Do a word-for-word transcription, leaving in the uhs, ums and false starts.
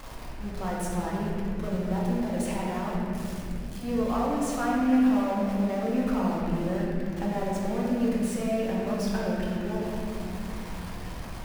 replied Spotty, putting nothing but his head out. "You will always find me at home whenever you call, Beaver, and that is more than you can say of most other people."